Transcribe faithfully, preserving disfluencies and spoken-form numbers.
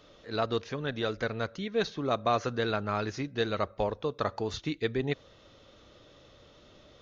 L'adozione di alternative sulla base dell'analisi del rapporto tra costi e benefici.